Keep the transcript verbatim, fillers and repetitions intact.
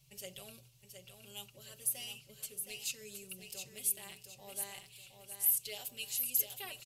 I don't, I don't know what I have to say to make sure you don't miss that, all that stuff. Make sure you subscribe.